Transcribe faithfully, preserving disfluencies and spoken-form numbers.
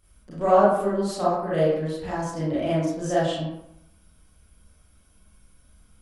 The broad, fertile Stockard acres passed into Anne's possession.